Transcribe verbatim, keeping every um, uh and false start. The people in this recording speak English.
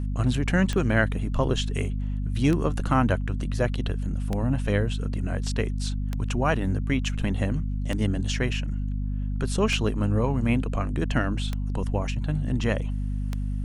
On his return to America, he published a View of the Conduct of the Executive in the Foreign Affairs of the United States, which widened the breach between him and the administration. But socially, Monroe remained upon good terms with both Washington and Jay.